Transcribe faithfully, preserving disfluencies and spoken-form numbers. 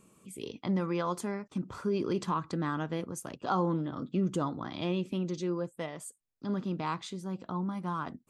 And the realtor completely talked him out of it, was like, oh no, you don't want anything to do with this. And looking back, she's like, oh my God,